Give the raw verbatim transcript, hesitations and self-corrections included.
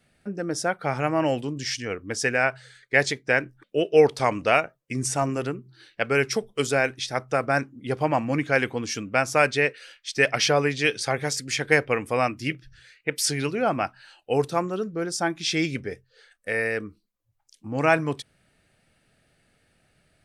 Ben de mesela kahraman olduğunu düşünüyorum. Mesela gerçekten o ortamda insanların ya böyle çok özel işte hatta ben yapamam Monika ile konuşun. Ben sadece işte aşağılayıcı sarkastik bir şaka yaparım falan deyip hep sıyrılıyor ama ortamların böyle sanki şeyi gibi e, moral motiv